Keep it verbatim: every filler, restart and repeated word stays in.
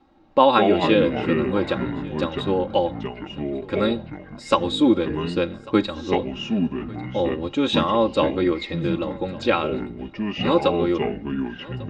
包含有些人可能会讲讲说，哦，可能少数的女生会讲说，哦，我就想要找个有钱的老公嫁了。你要找个有，